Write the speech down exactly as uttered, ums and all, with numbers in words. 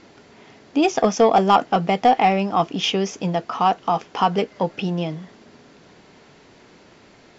This also allowed a better airing of issues in the court of public opinion.